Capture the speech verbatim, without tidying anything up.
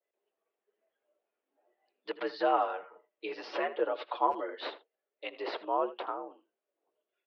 The bazaar is a center of commerce in this small town.